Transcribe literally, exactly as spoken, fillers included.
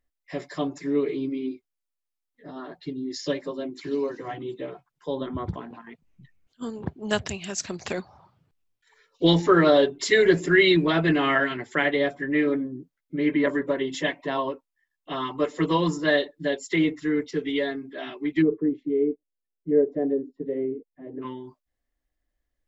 have come through, Amy, uh, can you cycle them through, or do I need to pull them up on mine? Um, nothing has come through. Well, for a two to three webinar on a Friday afternoon, maybe everybody checked out. Uh, but for those that, that stayed through to the end, uh, we do appreciate your attendance today. I know